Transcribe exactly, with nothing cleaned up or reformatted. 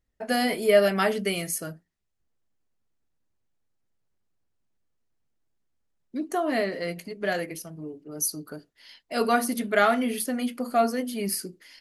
e ela é mais densa. Então é, é equilibrada a questão do, do açúcar. Eu gosto de brownie justamente por causa disso.